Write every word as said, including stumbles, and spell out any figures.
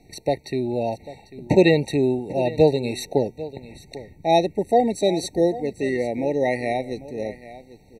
expect to uh, put into uh, building a squirt? Uh, the performance on the squirt with the uh, motor I have, it, uh,